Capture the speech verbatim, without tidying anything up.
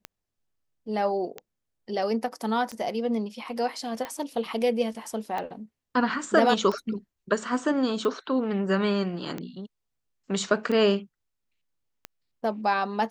لو لو انت اقتنعت تقريبا ان في حاجة وحشة هتحصل، فالحاجة دي هتحصل فعلا. انا حاسه ده اني معنى شفته، بس حاسه اني شفته من زمان يعني، مش فاكراه. طب عامة